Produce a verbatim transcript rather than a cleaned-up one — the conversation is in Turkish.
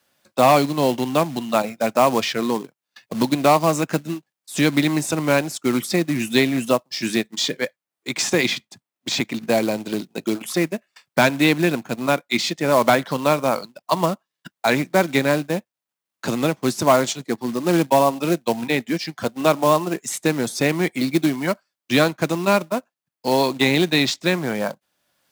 daha uygun olduğundan bunlar erkekler daha başarılı oluyor. Bugün daha fazla kadın C E O, bilim insanı, mühendis görülseydi yüzde elli, yüzde altmış, yüzde yetmiş ve ikisi de eşit bir şekilde değerlendirildiğinde görülseydi ben diyebilirim kadınlar eşit ya da belki onlar daha önde ama erkekler genelde kadınlara pozitif ayrımcılık yapıldığında bile bu alanları domine ediyor. Çünkü kadınlar bu alanları istemiyor, sevmiyor, ilgi duymuyor. Duyan kadınlar da o geneli değiştiremiyor yani.